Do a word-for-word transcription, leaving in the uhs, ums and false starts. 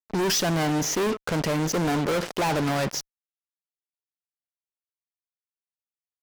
Rushanense contains a number of flavonoids.